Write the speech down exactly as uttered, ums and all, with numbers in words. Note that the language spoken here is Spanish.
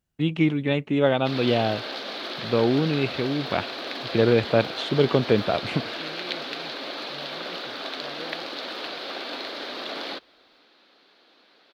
Vi que United iba ganando ya dos uno y dije, upa, Pilar debe estar súper contenta. Sí, sí, la verdad que sí. La verdad